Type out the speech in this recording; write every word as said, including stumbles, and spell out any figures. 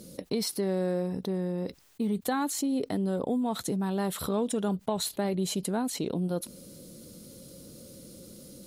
is de, de irritatie en de onmacht in mijn lijf groter dan past bij die situatie. Omdat